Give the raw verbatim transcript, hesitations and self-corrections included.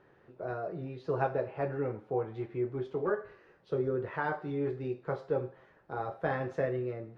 uh, you still have that headroom for the G P U boost to work. So you would have to use the custom uh, fan setting and